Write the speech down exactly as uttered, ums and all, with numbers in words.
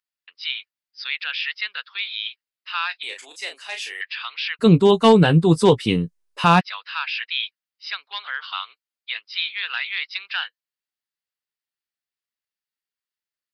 即随着时间的推移，他也逐渐开始尝试更多高难度作品。他脚踏实地，向光而航，演技越来越精湛。